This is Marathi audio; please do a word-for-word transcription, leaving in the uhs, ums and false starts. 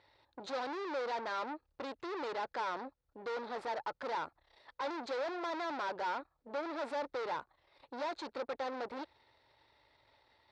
जॉनी मेरा नाम प्रीती मेरा काम दोन हजार अकरा आणि जयम्माना मागा दोन हजार तेरा या चित्रपटांमधील